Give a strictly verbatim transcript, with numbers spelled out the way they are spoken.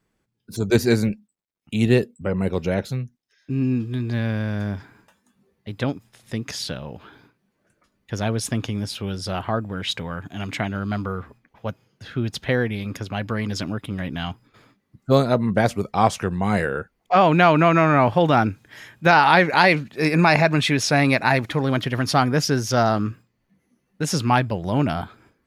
So this isn't "Eat It" by Michael Jackson? Uh, I don't think so. Because I was thinking this was a Hardware Store, and I'm trying to remember what who it's parodying because my brain isn't working right now. I'm best with Oscar Mayer. Oh no no no no! Hold on. The I I in my head when she was saying it, I totally went to a different song. This is um, this is My Bologna.